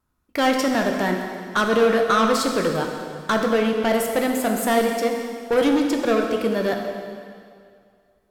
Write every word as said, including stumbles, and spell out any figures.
കാഴ്ച നടത്താൻ അവരോട് ആവശ്യപ്പെടുക. അതുവഴി പരസ്പരം സംസാരിച്ച് ഒരുമിച്ച് പ്രവർത്തിക്കുന്നത്